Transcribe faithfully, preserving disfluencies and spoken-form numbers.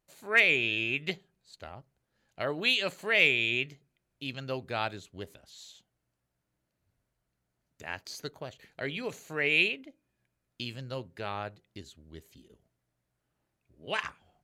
afraid, stop, are we afraid even though God is with us? That's the question. Are you afraid even though God is with you? Wow.